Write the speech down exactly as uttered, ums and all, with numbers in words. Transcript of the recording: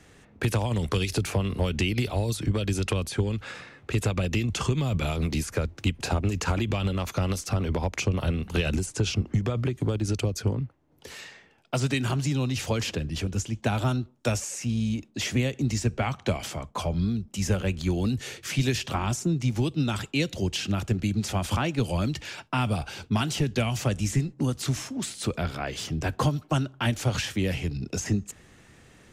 Peter Hornung berichtet von Neu-Delhi aus über die Situation. Peter, bei den Trümmerbergen, die es gerade gibt, haben die Taliban in Afghanistan überhaupt schon einen realistischen Überblick über die Situation? Also den haben sie noch nicht vollständig und das liegt daran, dass sie schwer in diese Bergdörfer kommen, dieser Region. Viele Straßen, die wurden nach Erdrutsch, nach dem Beben zwar freigeräumt, aber manche Dörfer, die sind nur zu Fuß zu erreichen. Da kommt man einfach schwer hin. Es sind